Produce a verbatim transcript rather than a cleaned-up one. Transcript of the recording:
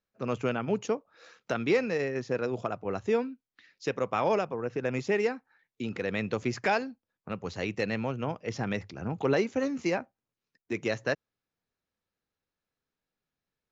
Esto nos suena mucho. También eh, se redujo la población, se propagó la pobreza y la miseria, incremento fiscal. Bueno, pues ahí tenemos, ¿no?, esa mezcla, ¿no? Con la diferencia de que hasta